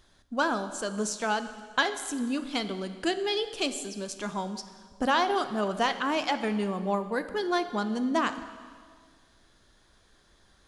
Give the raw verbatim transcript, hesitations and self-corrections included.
"Well," said Lestrade, "I've seen you handle a good many cases, Mister Holmes, but I don't know that I ever knew a more workmanlike one than that."